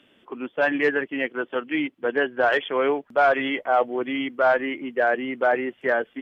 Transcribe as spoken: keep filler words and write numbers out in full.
کوردستان لێ دەرکەین یەکرە سەردووی بەدەست داعشەوە و باری ئابووری باری ئیداری باری سیاسی